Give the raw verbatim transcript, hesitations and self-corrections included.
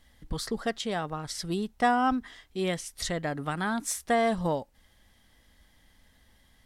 Posluchači, já vás vítám, je středa dvanáctého